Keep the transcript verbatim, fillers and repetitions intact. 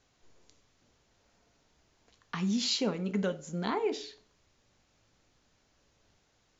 а еще анекдот знаешь